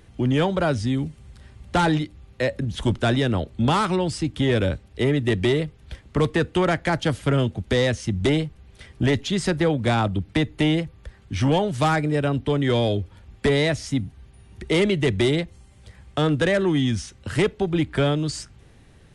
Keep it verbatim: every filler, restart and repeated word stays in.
União Brasil, Thalia, é, desculpe, Thalia não, Marlon Siqueira, M D B, Protetora Cátia Franco, P S B, Letícia Delgado, P T, João Wagner Antoniol, P S, M D B, André Luiz, Republicanos,